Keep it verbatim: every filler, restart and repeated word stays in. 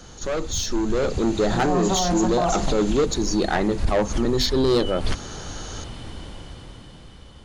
Volksschule und der Handelsschule absolvierte sie eine kaufmännische Lehre.